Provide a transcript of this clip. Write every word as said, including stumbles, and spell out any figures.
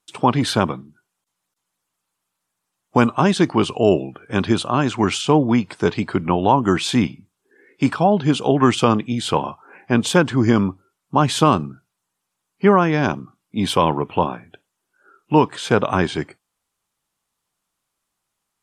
twenty-seven. When Isaac was old, and his eyes were so weak that he could no longer see, he called his older son Esau, and said to him, "My son." "Here I am," Esau replied. "Look," said Isaac,